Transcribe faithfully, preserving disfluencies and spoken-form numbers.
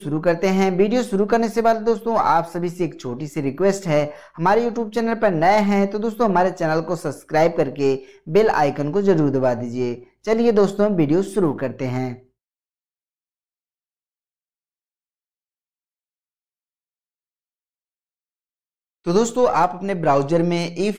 शुरू करते हैं। वीडियो शुरू करने से पहले दोस्तों आप सभी से एक छोटी सी रिक्वेस्ट है, हमारे यूट्यूब चैनल पर नए हैं तो दोस्तों हमारे चैनल को सब्सक्राइब करके बेल आइकन को जरूर दबा दीजिए। चलिए दोस्तों वीडियो शुरू करते हैं। तो दोस्तों आप अपने ब्राउजर में ई